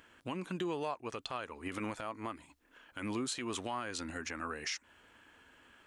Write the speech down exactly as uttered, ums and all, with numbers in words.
One can do a lot with a title even without money, and Lucy was wise in her generation.